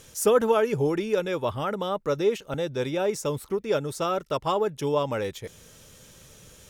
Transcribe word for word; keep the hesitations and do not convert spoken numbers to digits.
સઢવાળી હોડી અને વહાણમાં પ્રદેશ અને દરિયાઈ સંસ્કૃતિ અનુસાર તફાવત જોવા મળે છે.